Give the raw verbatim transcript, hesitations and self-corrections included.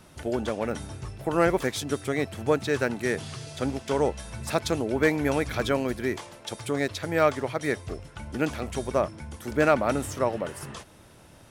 보건장관은 코로나십구 백신 접종의 두 번째 단계 전국적으로 사천오백 명의 가정의들이 접종에 참여하기로 합의했고 이는 당초보다 두 배나 많은 수라고 말했습니다.